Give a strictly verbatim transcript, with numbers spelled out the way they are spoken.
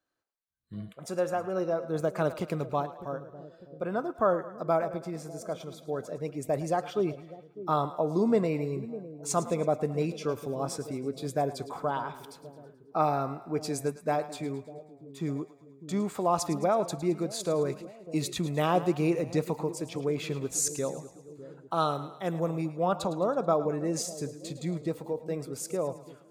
And so there's that really that there's that kind of kick in the butt part. But another part about Epictetus' discussion of sports, I think, is that he's actually um, illuminating something about the nature of philosophy, which is that it's a craft, um, which is that, that to to do philosophy well, to be a good Stoic, is to navigate a difficult situation with skill. Um, and when we want to learn about what it is to, to do difficult things with skill,